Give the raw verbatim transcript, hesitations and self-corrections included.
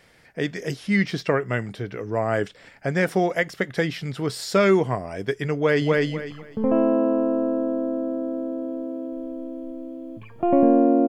A, a huge historic moment had arrived, and therefore expectations were so high that in a way, way you...